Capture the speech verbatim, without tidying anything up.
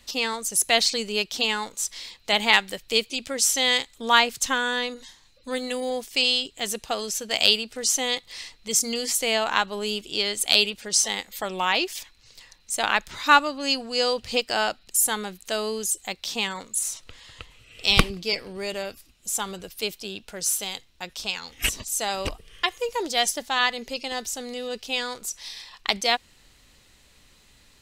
accounts, especially the accounts that have the fifty percent lifetime renewal fee as opposed to the eighty percent. This new sale, I believe, is eighty percent for life. So I probably will pick up some of those accounts and get rid of some of the fifty percent accounts. So I think I'm justified in picking up some new accounts. I definitely